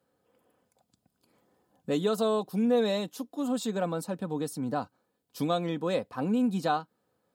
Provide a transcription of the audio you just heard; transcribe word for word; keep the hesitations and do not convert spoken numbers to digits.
네, 이어서 국내외 축구 소식을 한번 살펴보겠습니다. 중앙일보의 박린 기자.